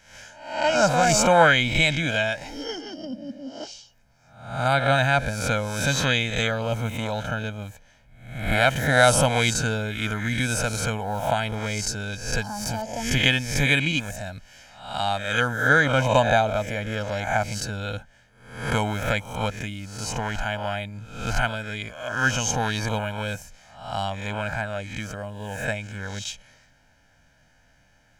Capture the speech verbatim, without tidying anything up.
That's a funny story. You can't do that. Not gonna happen. So essentially, they are left with the alternative of we have to figure out some way to either redo this episode or find a way to to, to, to get in, to get a meeting with him. Um, and they're very much bummed out about the idea of like having to go with like what the, the story timeline, the timeline of the original story is going with. Um, they want to kind of like do their own little thing here, which